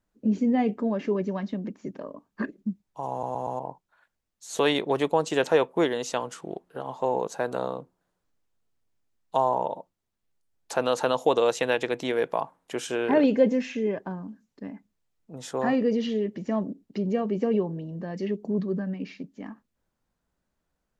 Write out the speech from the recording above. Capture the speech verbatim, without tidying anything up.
你现在跟我说，我已经完全不记得了。哦，所以我就光记得他有贵人相处，然后才能哦，才能才能获得现在这个地位吧。就是还有一个就是，嗯，对，你说还有一个就是比较比较比较有名的，就是孤独的美食家。